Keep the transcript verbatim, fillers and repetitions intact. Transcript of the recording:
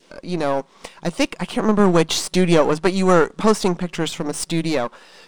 you know, I think, I can't remember which studio it was, but you were posting pictures from a studio.